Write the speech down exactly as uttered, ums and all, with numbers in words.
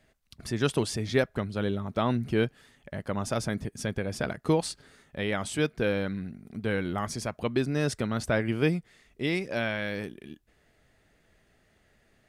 C'est juste au cégep, comme vous allez l'entendre, qu'elle a commencé à s'intéresser à la course. Et ensuite, euh, de lancer sa propre business, comment c'est arrivé. Et... Euh,